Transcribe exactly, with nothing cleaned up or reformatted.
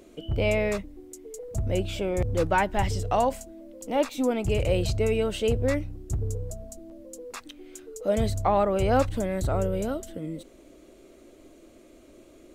right there. Make sure the bypass is off. Next, you want to get a stereo shaper. Turn this all the way up, turn this all the way up, turn this